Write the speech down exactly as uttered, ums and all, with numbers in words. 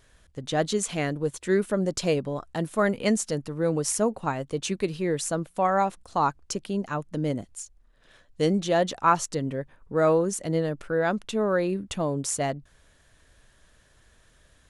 The judge's hand withdrew from the table, and for an instant the room was so quiet that you could hear some far-off clock ticking out the minutes. Then Judge Ostrander rose and in a peremptory tone said,